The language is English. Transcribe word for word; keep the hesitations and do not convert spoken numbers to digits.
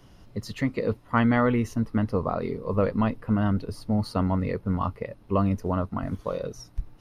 It's a trinket of primarily sentimental value, although it might command a small sum on the open market, belonging to one of my employers.